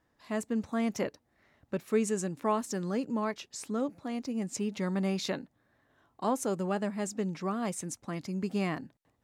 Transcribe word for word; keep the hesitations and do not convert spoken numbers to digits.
has been planted, but freezes and frost in late March slowed planting and seed germination. Also, the weather has been dry since planting began.